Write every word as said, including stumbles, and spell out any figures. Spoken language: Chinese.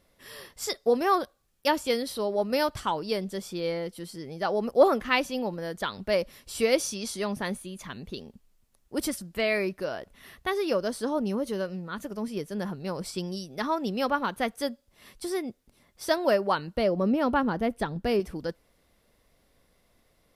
是我没有要先说，我没有讨厌这些，就是你知道，我们我很开心，我们的长辈学习使用 三 C 产品。which is very good， 但是有的时候你会觉得，嗯啊，这个东西也真的很没有新意，然后你没有办法在这，就是身为晚辈，我们没有办法在长辈图的